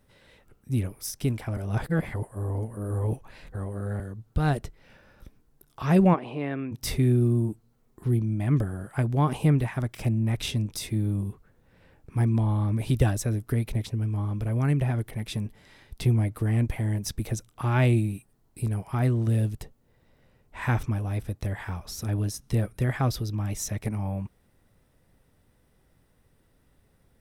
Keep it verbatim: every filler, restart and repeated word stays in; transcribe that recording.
you know, skin color, but I want him to remember. I want him to have a connection to my mom. He does has a great connection to my mom, but I want him to have a connection to my grandparents because I, you know, I lived half my life at their house. I was their, their house was my second home.